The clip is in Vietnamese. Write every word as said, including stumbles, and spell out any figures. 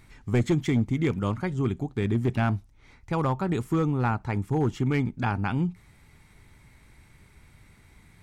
về chương trình thí điểm đón khách du lịch quốc tế đến Việt Nam. Theo đó, các địa phương là Thành phố Hồ Chí Minh, Đà Nẵng,